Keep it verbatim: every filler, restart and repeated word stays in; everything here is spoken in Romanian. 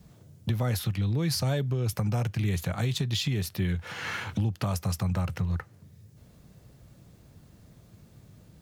device-urile lui să aibă standardele astea. Aici de ce este lupta asta a standardelor?